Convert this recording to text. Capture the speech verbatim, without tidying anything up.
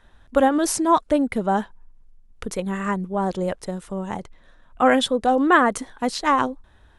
But I must not think of her," putting her hand wildly up to her forehead, "or I shall go mad, I shall.